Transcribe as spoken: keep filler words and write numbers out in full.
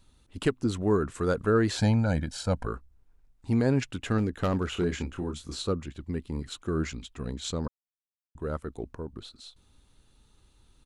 He kept his word, for that very same night at supper, he managed to turn the conversation towards the subject of making excursions during summer for graphical purposes.